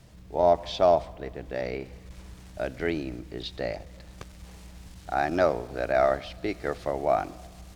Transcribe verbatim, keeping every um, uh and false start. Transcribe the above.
Walk softly today, a dream is dead. I know that our speaker, for one,